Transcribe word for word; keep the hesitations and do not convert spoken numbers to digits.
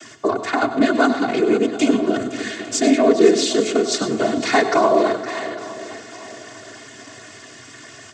哦，他没有办法有一个定论，所以说我觉得学术成本太高了。